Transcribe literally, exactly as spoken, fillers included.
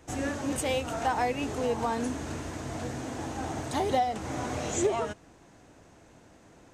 You take the already glued one. I did.